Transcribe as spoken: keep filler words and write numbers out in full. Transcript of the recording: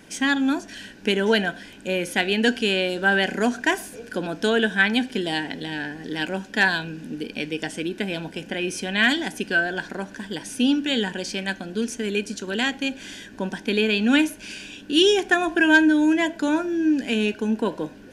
Pero bueno, eh, sabiendo que va a haber roscas, como todos los años, que la, la, la rosca de, de Caseritas, digamos que es tradicional, así que va a haber las roscas, las simples, las rellenas con dulce de leche y chocolate, con pastelera y nuez, y estamos probando una con, eh, con coco.